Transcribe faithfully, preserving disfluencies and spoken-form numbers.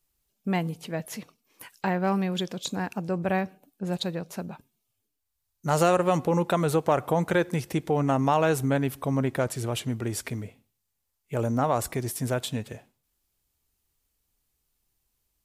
meniť veci. A je veľmi užitočné a dobré začať od seba. Na záver vám ponúkame zo pár konkrétnych tipov na malé zmeny v komunikácii s vašimi blízkymi. Je len na vás, kedy s tým začnete.